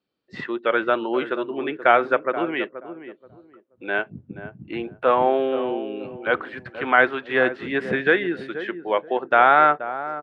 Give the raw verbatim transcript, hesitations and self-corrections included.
oito horas da noite, tá todo mundo em casa já para dormir, né? Então, eu acredito que mais o dia a dia seja isso, tipo, acordar,